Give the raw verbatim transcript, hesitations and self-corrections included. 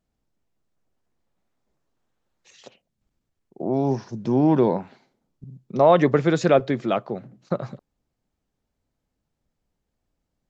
Uf, duro. No, yo prefiero ser alto y flaco.